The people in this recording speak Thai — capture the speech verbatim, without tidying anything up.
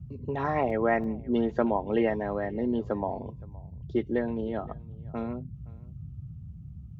ได้แวนมีสมองเรียนนะแวนไม่มีสมองคิดเรื่องนี้เหรอฮะ